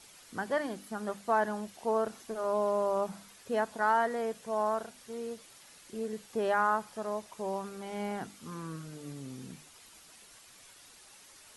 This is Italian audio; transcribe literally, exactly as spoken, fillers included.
Magari iniziando a fare un corso teatrale porti il teatro come, mm,